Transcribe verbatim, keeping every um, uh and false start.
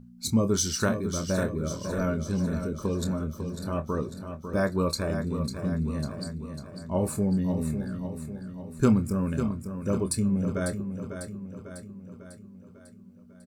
Smothers distracted by Bagwell, allowing Pimlin to clothesline from the top rope. Bagwell tagged in, tagging out. All four men in. Pimlin thrown out. Double team in the back.